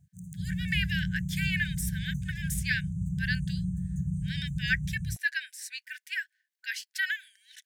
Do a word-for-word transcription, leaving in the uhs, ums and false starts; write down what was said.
पूर्वमेव अध्ययनं समापनं स्याम्, परन्तु मम पाठ्यपुस्तकं स्वीकृत्य कश्चन